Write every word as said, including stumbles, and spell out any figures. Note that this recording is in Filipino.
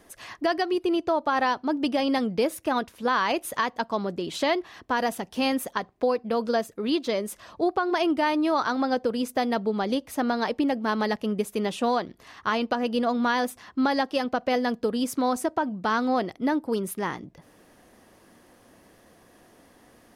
Gagamitin ito para magbigay ng discount flights at accommodation para sa Cairns at Port Douglas regions upang maengganyo ang mga turista na bumalik sa mga ipinagmamalaking destinasyon. Ayon pa kay Ginoong Miles, malaki ang papel ng turismo sa pagbangon ng Queensland.